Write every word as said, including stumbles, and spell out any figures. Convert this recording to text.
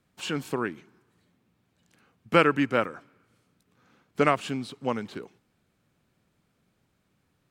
Option three, better be better than options one and two.